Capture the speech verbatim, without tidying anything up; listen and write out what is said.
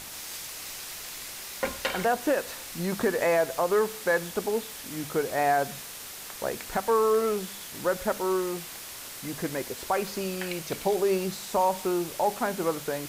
And that's it. You could add other vegetables. You could add like peppers, red peppers. You could make it spicy, chipotle sauces, all kinds of other things.